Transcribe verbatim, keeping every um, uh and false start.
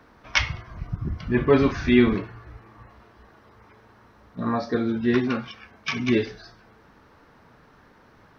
Depois o filme. A máscara do Jason. Desses.